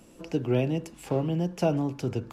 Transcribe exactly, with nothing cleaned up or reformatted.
The granite, forming a tunnel to the